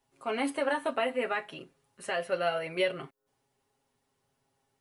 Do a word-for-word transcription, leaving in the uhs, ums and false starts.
Con este brazo parece Bucky, o sea, el soldado de invierno.